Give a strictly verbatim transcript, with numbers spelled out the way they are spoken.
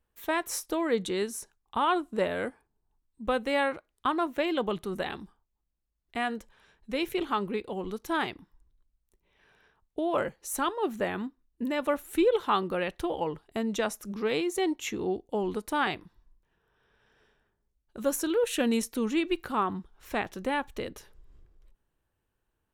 Fat storages are there, but they are unavailable to them, and they feel hungry all the time. Or some of them never feel hunger at all and just graze and chew all the time. The solution is to re-become fat adapted.